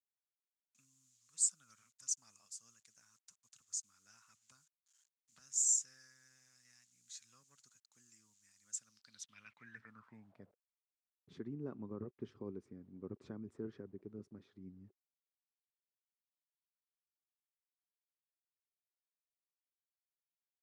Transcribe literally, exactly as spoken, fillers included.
إمم، بُص أنا جرّبت أسمع لأصالة كده، قعدت فترة باسمع لها حبّة، بس آه، يعني مش اللي هو برضه كانت كل يوم، يعني مثلًا ممكن أسمع لها كل فين وفين كده. شيرين لأ، ما جرّبتش خالص يعني، ما جرّبتش أعمل search قبل كده وأسمع شيرين يعني.